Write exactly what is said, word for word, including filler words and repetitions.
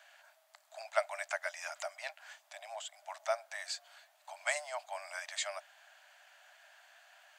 cumplan con esta calidad. También tenemos importantes convenios con la Dirección